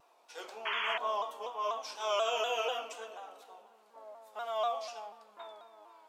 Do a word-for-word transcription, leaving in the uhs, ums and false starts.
چگونه با تو باشم که در تو فنا شم